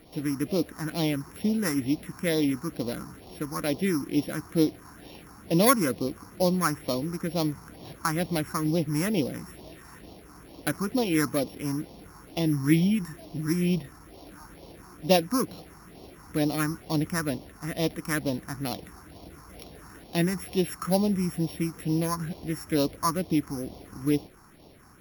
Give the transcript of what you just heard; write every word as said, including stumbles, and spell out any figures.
to read a book, and I am too lazy to carry a book around. So what I do is I put an audiobook on my phone, because I'm, I have my phone with me anyways. I put my earbuds in and read, read that book when I'm on the cabin, at the cabin at night. And it's just common decency to not disturb other people with